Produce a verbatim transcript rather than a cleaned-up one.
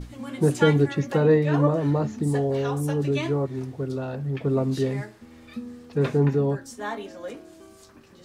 Nel senso, ci starei ma al massimo uno o due giorni in quella in quell'ambiente. Cioè, nel senso,